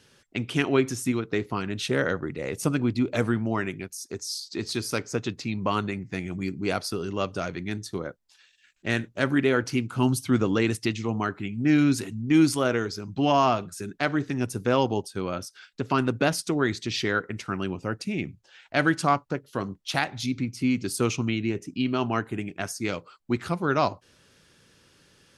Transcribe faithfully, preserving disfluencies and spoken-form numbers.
and can't wait to see what they find and share every day. It's something we do every morning. It's it's it's just like such a team bonding thing, and we we absolutely love diving into it. And every day our team combs through the latest digital marketing news and newsletters and blogs and everything that's available to us to find the best stories to share internally with our team. Every topic from Chat G P T to social media to email marketing and S E O, we cover it all.